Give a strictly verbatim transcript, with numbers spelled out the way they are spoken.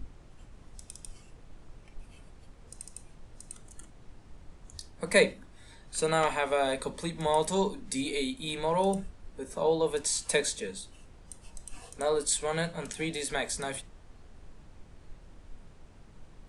Okay, so now I have a complete model, D A E model, with all of its textures. Now let's run it on three ds Max. Now if